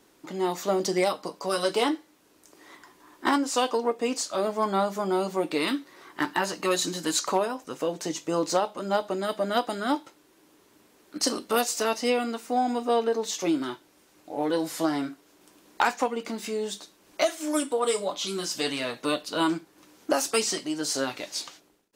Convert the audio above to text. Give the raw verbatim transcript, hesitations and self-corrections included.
can now flow into the output coil again, and the cycle repeats over and over and over again. And as it goes into this coil, the voltage builds up and up and up and up and up until it bursts out here in the form of a little streamer or a little flame. I've probably confused everybody watching this video, but um, that's basically the circuit.